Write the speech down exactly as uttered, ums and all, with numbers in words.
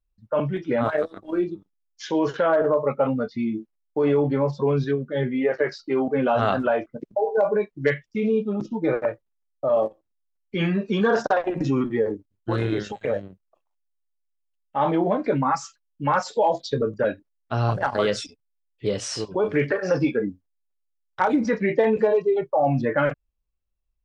Completely એમાં એવો કોઈ જ શોષા એવા પ્રકારનું નથી, કોઈ એવું ગેમ ઓફ થ્રોન્સ જેવું કઈ વીએફએક્સ કે એવું કઈ લાર્જર ધેન લાઈફ નથી. બહુ આપણે વ્યક્તિની પેલું શું કહેવાય ઇનર સાઇડ જોઈ રહ્યા, કોઈ શું કહેવાય આમ એવું હોય કે માસ્ક માસ્ક ઓફ છે બધા જ, કોઈ પ્રિટેન્ડ નથી કરી. ખાલી જે પ્રિટેન્ડ કરે છે એ ટોમ છે, કારણ